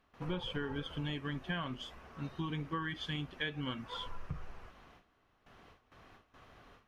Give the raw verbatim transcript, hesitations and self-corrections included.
Bus service to neighbouring towns, including Bury Saint Edmunds.